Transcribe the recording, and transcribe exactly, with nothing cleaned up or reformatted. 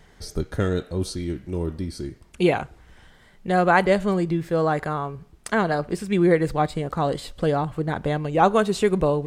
It's the current O C nor D C. Yeah. No, but I definitely do feel like, um, I don't know. It's just be weird just watching a college playoff with not Bama. Y'all going to Sugar Bowl.